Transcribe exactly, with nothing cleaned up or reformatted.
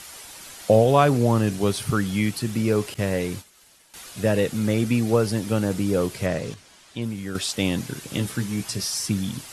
all I wanted was for you to be okay, that it maybe wasn't going to be okay in your standard, and for you to see